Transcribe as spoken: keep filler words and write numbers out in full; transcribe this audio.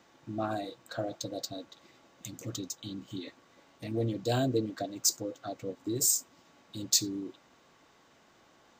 my character that I'd imported in here. And when you're done, then you can export out of this into